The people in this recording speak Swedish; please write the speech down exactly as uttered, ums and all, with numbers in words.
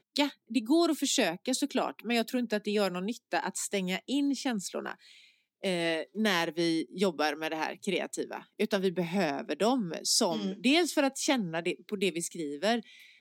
Det går att försöka såklart, men jag tror inte att det gör någon nytta att stänga in känslorna eh, när vi jobbar med det här kreativa. Utan vi behöver dem som, mm. dels för att känna det, på det vi skriver,